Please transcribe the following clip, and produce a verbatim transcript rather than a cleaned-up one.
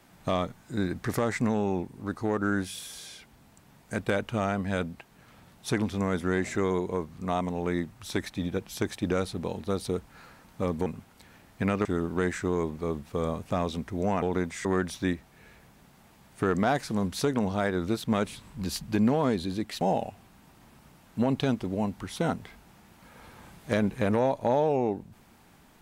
Uh, the professional recorders at that time had signal-to-noise ratio of nominally sixty, sixty decibels. That's a, a another ratio of, of uh, one thousand to one voltage. In other words, the, for a maximum signal height of this much, this, the noise is small, one-tenth of one percent. And, and all, all